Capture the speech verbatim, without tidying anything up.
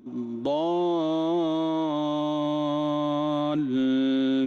ضال